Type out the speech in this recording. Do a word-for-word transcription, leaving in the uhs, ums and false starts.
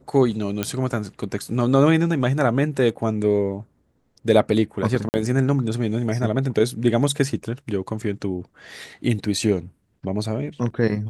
Uy, no, no sé cómo tan contexto. No, no me viene una imagen a la mente de cuando. De la película, ¿cierto? Ok. Me decían el nombre y no se me viene una imagen a la Sí. mente. Entonces, digamos que es Hitler. Yo confío en tu intuición. Vamos a ver. Ok,